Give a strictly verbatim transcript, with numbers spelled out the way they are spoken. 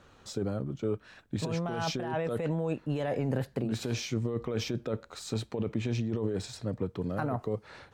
Asi ne, protože když seš v Clashi, právě tak, firmu Jira Industries. Když seš v Clashi, tak se podepíšeš Jirovi, jestli se nepletu, ne? Ano. Jako,